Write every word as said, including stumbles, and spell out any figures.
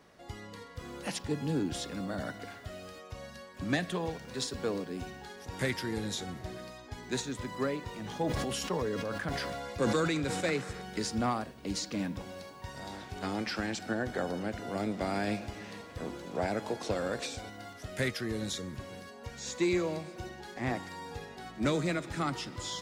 That's good news in America. Mental disability. Patriotism. This is the great and hopeful story of our country. Perverting the faith is not a scandal. Uh, non-transparent government run by radical clerics. Patriotism. Steele Act. No hint of conscience.